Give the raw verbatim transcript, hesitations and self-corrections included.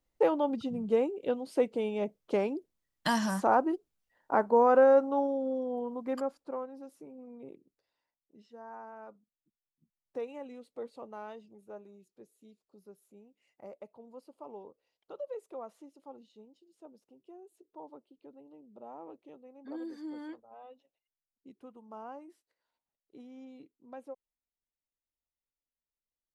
Não sei o nome de ninguém, eu não sei quem é quem, Aham. sabe? Agora no, no Game of Thrones, assim, já tem ali os personagens ali específicos, assim. É, é como você falou. Toda vez que eu assisto, eu falo, gente do céu, mas quem que é esse povo aqui que eu nem lembrava, que eu nem lembrava desse Uhum. personagem e tudo mais. E, mas eu